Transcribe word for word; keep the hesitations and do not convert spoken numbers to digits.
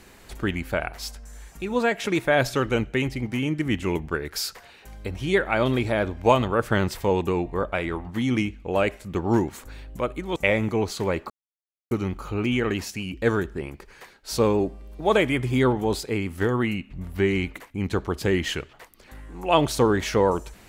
It's pretty fast. It was actually faster than painting the individual bricks. And here I only had one reference photo where I really liked the roof, but it was angled so I couldn't clearly see everything. So what I did here was a very vague interpretation. Long story short,